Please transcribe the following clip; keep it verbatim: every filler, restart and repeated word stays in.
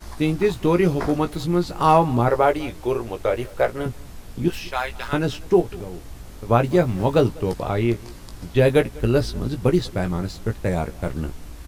تہنٛدِس دورِ حکوٗمتس منٛز آو مارواڑی گُر متعارف کرنہٕ یُس شاہ جہانس ٹوٹھ گوٚو تہٕ واریاہ مۄغل توپہٕ آیہِ جے گڑھ قلعس منٛز بٔڑِس پیمانس پٮ۪ٹھ تیار کرنہٕ۔